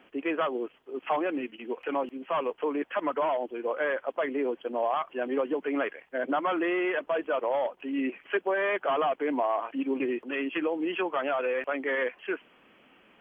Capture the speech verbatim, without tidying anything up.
ဒီကိစ္စကိုဆောင်ရွက်နေပြီကိုကျွန်တော်ယူဆလို့ထိုးလေးထပ်မတော်အောင်ဆိုတော့အဲအပိုက်လေးကိုကျွန်တော်ကပြန်ပြီးတော့ရုပ်သိမ်းလိုက်တယ်အဲနံပါတ်လေးအပိုက်ကြတော့ဒီစစ်ပွဲကာလအတွင်းမှာဒီလိုလေးနေရှိလုံးမီးရှို့ခံရတယ်ဆိုင်ကယ်